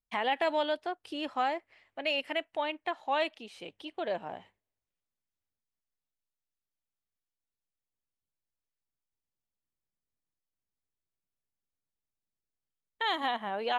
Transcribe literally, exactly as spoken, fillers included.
খেলাটা বলো তো কি হয়? মানে এখানে পয়েন্টটা হয় কিসে, কি করে হয়? হ্যাঁ হ্যাঁ হ্যাঁ, ওই